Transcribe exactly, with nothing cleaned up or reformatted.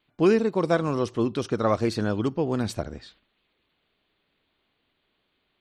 ¿Puedes recordarnos los productos que trabajáis en el grupo? Buenas tardes.